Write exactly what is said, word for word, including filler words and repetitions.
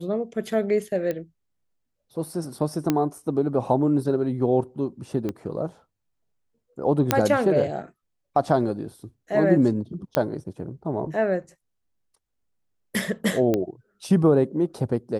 ama paçangayı severim. Sosyete, sosyete mantısı da böyle bir hamurun üzerine böyle yoğurtlu bir şey döküyorlar. Ve o da güzel bir şey Paçanga de. ya. Paçanga diyorsun. Onu Evet. bilmediğin için paçangayı seçelim. Tamam. Evet. Oo, çiğ börek mi, kepekli